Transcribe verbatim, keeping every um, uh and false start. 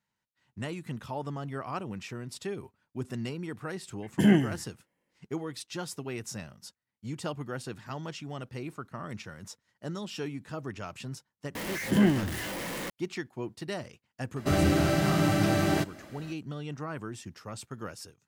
Now you can call them on your auto insurance too with the Name Your Price tool from Progressive. It works just the way it sounds. You tell Progressive how much you want to pay for car insurance, and they'll show you coverage options that fit your budget. Get your quote today at Progressive dot com. Over twenty-eight million drivers who trust Progressive.